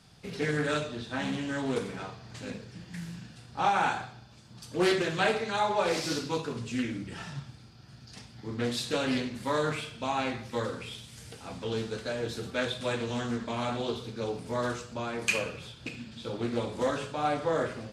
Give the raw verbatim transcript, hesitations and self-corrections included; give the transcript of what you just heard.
They tear it up, just hang in there with me. All right. We've been making our way to the book of Jude. We've been studying verse by verse. I believe that that is the best way to learn your Bible, is to go verse by verse. So we go verse by verse.